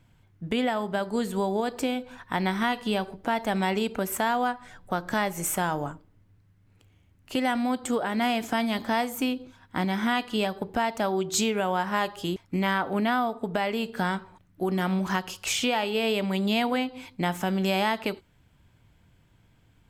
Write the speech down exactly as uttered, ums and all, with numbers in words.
bila ubaguzi wowote. Ana haki ya kupata malipo sawa kwa kazi sawa. Kila mtu anayefanya kazi ana haki ya kupata ujira wa haki na unaokubalika, unamhakikishia yeye mwenyewe na familia yake